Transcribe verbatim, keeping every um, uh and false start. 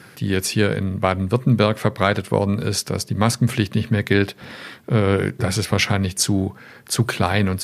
die jetzt hier in Baden-Württemberg verbreitet worden ist, dass die Maskenpflicht nicht mehr gilt, das ist wahrscheinlich zu, zu klein und